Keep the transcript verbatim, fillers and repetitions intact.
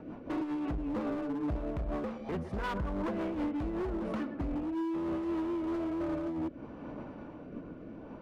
It's not the way it used to be.